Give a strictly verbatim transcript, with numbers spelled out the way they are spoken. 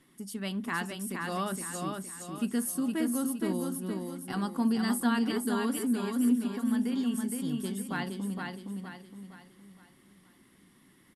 Se tiver em casa, em casa, que você goste, fica super fica gostoso. Super gostoso. É uma combinação, é uma combinação agridoce mesmo, mesmo e fica uma delícia, assim, queijo coalho com milho.